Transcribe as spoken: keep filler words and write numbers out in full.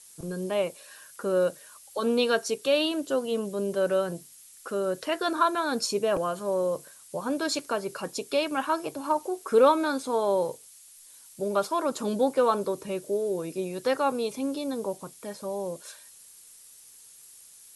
었는데 그 언니같이 게임 쪽인 분들은 그 퇴근하면은 집에 와서 뭐 한두 시까지 같이 게임을 하기도 하고 그러면서 뭔가 서로 정보 교환도 되고 이게 유대감이 생기는 것 같아서